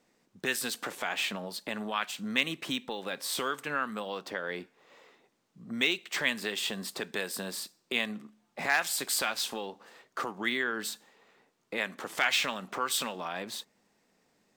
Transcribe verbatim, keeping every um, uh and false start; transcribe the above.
business professionals and watched many people that served in our military make transitions to business and have successful careers and professional and personal lives.